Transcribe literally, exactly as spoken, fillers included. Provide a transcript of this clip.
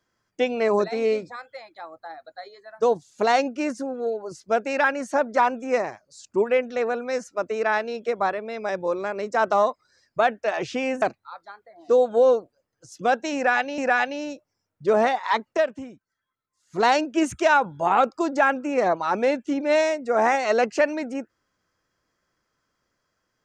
Acting नहीं होती। जानते हैं क्या होता है, बताइए जरा। तो फ्लाइंग किस स्मृति ईरानी सब जानती है। स्टूडेंट लेवल में स्मृति ईरानी के बारे में मैं बोलना नहीं चाहता हूँ, बट शी इज, आप जानते हैं। तो वो स्मृति ईरानी ईरानी जो है एक्टर थी। फ्लाइंग किस क्या बहुत कुछ जानती है। अमेठी में जो है इलेक्शन में जीत